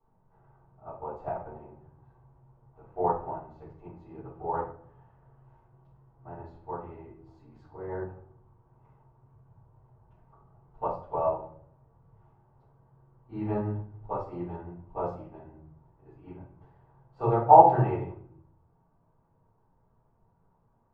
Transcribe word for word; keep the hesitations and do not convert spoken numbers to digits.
of what's happening. The fourth one, sixteen c to the fourth, minus forty-eight c squared, plus twelve. Even plus even plus even is even. So they're alternating.